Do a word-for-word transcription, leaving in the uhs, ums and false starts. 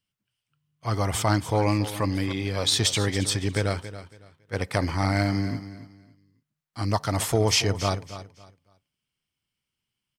I got a phone call from my uh, sister again, said, you better, better come home. I'm not going to force you, but